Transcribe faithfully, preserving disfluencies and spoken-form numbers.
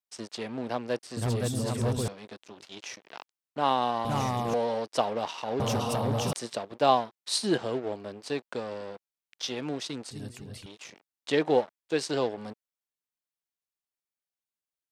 子节目，他们在制作的时候会有一个主题曲啦。那我找了好久好久，一直找不到适合我们这个节目性质的主题曲，结果最适合我们